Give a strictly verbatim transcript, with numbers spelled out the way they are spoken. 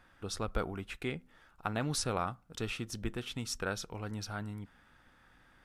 do slepé uličky a nemusela řešit zbytečný stres ohledně shánění.